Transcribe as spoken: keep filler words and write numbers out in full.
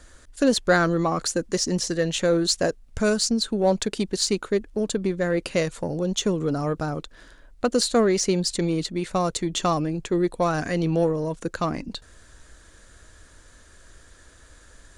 Phyllis Brown remarks that this incident shows that persons who want to keep a secret ought to be very careful when children are about, but the story seems to me to be far too charming to require any moral of the kind.